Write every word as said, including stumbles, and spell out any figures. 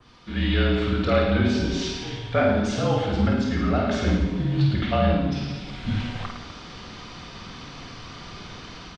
The, uh, for the diagnosis, that itself is meant to be relaxing to the client.